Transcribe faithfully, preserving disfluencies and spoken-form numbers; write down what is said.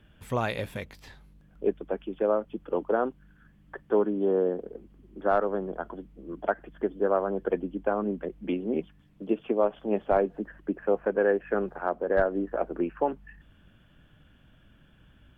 Fly Effect? Je to taký vzdelávací program, ktorý je zároveň ako praktické vzdelávanie pre digitálny biznis, kde si vlastne Sideqix, Pixel Federation, há pé Reavis a Glyphon